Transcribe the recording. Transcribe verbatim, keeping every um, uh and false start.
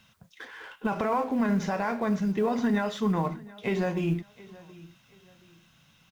La prova començarà quan sentiu el senyal sonor, és a dir,